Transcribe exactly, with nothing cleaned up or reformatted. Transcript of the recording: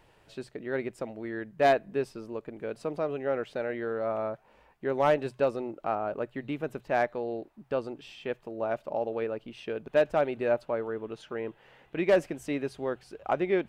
It's just you're gonna get some weird. That this is looking good. Sometimes when you're under center, your uh, your line just doesn't uh, like your defensive tackle doesn't shift left all the way like he should. But that time he did. That's why we were able to scream. But you guys can see this works. I think it